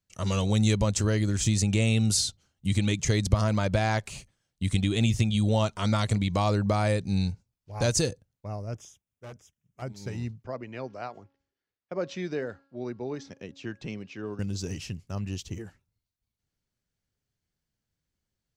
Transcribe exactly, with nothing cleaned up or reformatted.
I'm going to win you a bunch of regular season games. You can make trades behind my back. You can do anything you want. I'm not going to be bothered by it, and wow. that's it. Wow, that's that's. I'd say you probably nailed that one. How about you there, Woolly Boys? Hey, it's your team. It's your organization. I'm just here.